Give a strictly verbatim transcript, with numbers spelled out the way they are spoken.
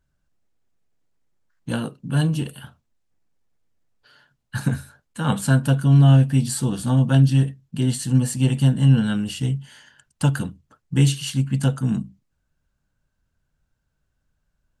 Ya bence tamam, sen takımın A V P'cisi olursun ama bence geliştirilmesi gereken en önemli şey takım. Beş kişilik bir takım.